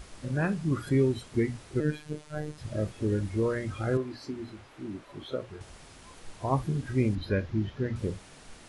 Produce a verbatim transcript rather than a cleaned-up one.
A man who feels great thirst at night after enjoying highly seasoned food for supper often dreams that he's drinking.